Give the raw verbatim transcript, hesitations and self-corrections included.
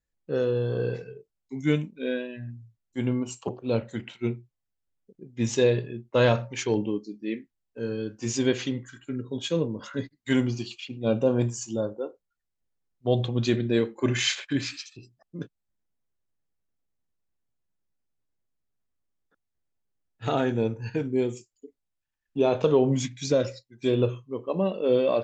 Ee, bugün e, günümüz popüler kültürün bize dayatmış olduğu dediğim e, dizi ve film kültürünü konuşalım mı? Günümüzdeki filmlerden ve dizilerden. Montumu cebinde yok kuruş. Aynen. Ne yazık. Ya tabii o müzik güzel. Güzel lafım yok ama e,